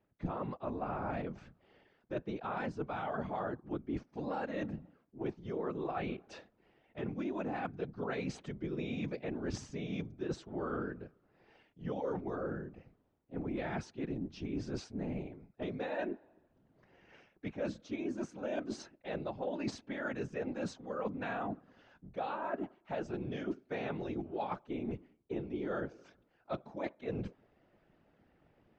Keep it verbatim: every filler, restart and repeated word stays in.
come alive, that the eyes of our heart would be flooded with your light, and we would have the grace to believe and receive this word, your word, and we ask it in Jesus' name. Amen? Because Jesus lives and the Holy Spirit is in this world now, God has a new family walking in the earth, a quickened